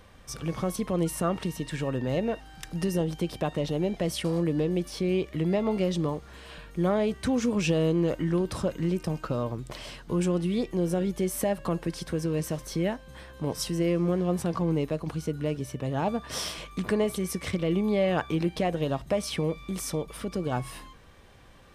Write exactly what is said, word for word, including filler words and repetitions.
Le principe en est simple et c'est toujours le même. Deux invités qui partagent la même passion, le même métier, le même engagement. L'un est toujours jeune, l'autre l'est encore. Aujourd'hui, nos invités savent quand le petit oiseau va sortir. Bon, si vous avez moins de vingt-cinq ans, vous n'avez pas compris cette blague et c'est pas grave. Ils connaissent les secrets de la lumière et le cadre et leur passion. Ils sont photographes.